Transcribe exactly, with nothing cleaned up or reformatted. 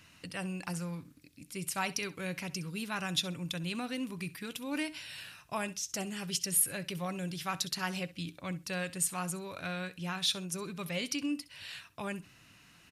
Dann, also die zweite äh, Kategorie war dann schon Unternehmerin, wo gekürt wurde. Und dann habe ich das äh, gewonnen und ich war total happy. Und äh, das war so, äh, ja, schon so überwältigend. Und